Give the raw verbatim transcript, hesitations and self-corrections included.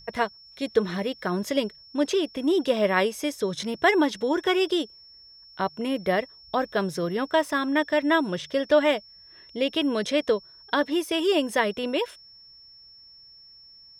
था कि तुम्हारी काउंसलिंग मुझे इतनी गहराई से सोचने पर मजबूर करेगी। अपने डर और कमजोरियों का सामना करना मुश्किल तो है, लेकिन मुझे तो अभी से ही एंग्ज़ायटी में